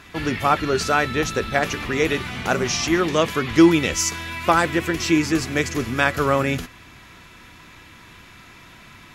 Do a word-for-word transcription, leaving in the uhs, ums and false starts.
popular side dish that Patrick created out of his sheer love for gooiness. Five different cheeses mixed with macaroni.